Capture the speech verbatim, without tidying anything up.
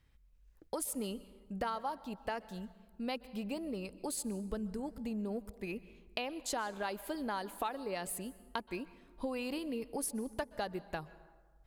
ਉਸ ਨੇ ਦਾਅਵਾ ਕੀਤਾ ਕਿ ਮੈਕਗਿਗਨ ਨੇ ਉਸ ਨੂੰ ਬੰਦੂਕ ਦੀ ਨੋਕ 'ਤੇ ਐੱਮ ਚਾਰ ਰਾਈਫ਼ਲ ਨਾਲ ਫੜ ਲਿਆ ਸੀ ਅਤੇ ਹੋਏਰੇ ਨੇ ਉਸ ਨੂੰ ਧੱਕਾ ਦਿੱਤਾ।